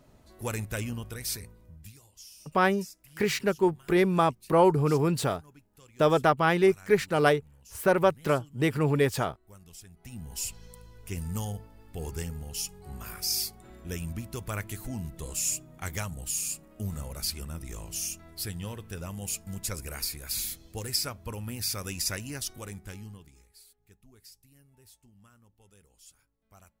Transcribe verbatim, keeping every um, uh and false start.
cuarenta y uno trece. तपाईँ कृष्णको प्रेममा प्रौढ हुनुहुन्छ, तब तपाईँले कृष्णलाई सर्वत्र देख्नुहुनेछ। Cuando sentimos que no podemos más, le invito para que juntos hagamos una oración a Dios. Señor, te damos muchas gracias por esa promesa de Isaías cuarenta y uno diez, que tú extiendes tu mano poderosa para